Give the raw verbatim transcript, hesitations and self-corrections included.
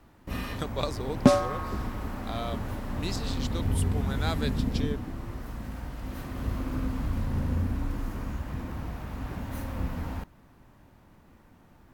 на база отговора. А, мислиш, защото спомена вече, че